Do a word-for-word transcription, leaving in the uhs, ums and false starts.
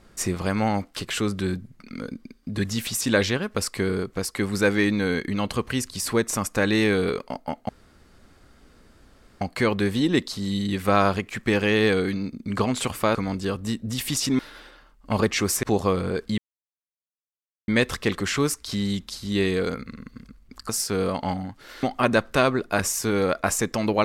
c'est vraiment quelque chose de, de difficile à gérer parce que, parce que vous avez une, une entreprise qui souhaite s'installer euh, en, en, en cœur de ville et qui va récupérer une, une grande surface, comment dire, di- difficilement en rez-de-chaussée pour euh, y mettre quelque chose qui, qui est euh, en, adaptable à, ce, à cet endroit-là.